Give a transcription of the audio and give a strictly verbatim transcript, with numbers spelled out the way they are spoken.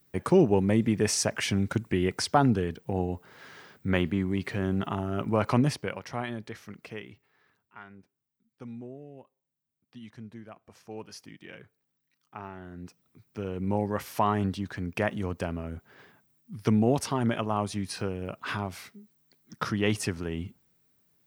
cool, well, maybe this section could be expanded, or maybe we can uh, work on this bit or try it in a different key. And the more that you can do that before the studio, and the more refined you can get your demo, the more time it allows you to have creatively